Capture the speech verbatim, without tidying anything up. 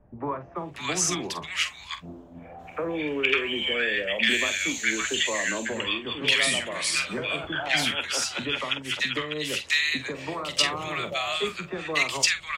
Boissante, bonjour. Oh, oui, oui, c'est emblématique, je sais pas, mais bon, il est toujours là, là-bas. Il y a pas de soucis. Il est parmi les fidèles, qui tient bon là-bas, et qui tient bon là-bas.